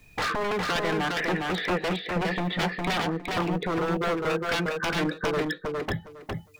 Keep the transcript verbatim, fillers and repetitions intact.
Vor der Macht ist der Wissenschaftler und Politologe Wolfgang Abendsowitsch.